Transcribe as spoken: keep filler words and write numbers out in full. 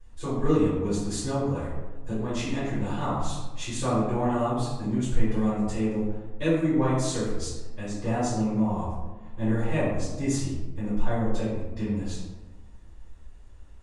So brilliant was the snow glare that when she entered the house, she saw the doorknobs, the newspaper on the table, every white surface as dazzling mauve, and her head was dizzy in the pyrotechnic dimness.